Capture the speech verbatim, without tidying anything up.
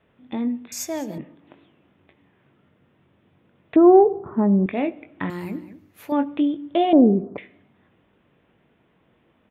and seven. Two hundred and forty-eight.